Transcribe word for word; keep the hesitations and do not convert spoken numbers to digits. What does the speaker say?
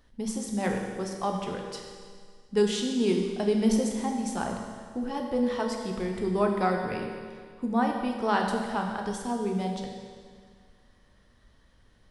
Missus Merritt was obdurate, though she knew of a Missus Handyside, who had been housekeeper to Lord Gargrave, who might be glad to come at the Sowery mansion.